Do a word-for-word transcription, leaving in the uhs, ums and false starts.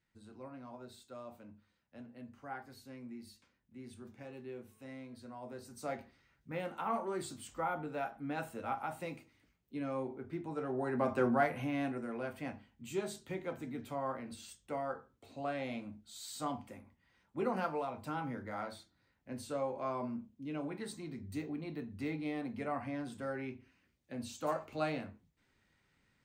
Is it learning all this stuff and and and practicing these these repetitive things and all this? It's like, man, I don't really subscribe to that method. I, I think, you know, people that are worried about their right hand or their left hand, just pick up the guitar and start playing something. We don't have a lot of time here, guys. And so, um, you know, we just need to di- we need to dig in and get our hands dirty and start playing.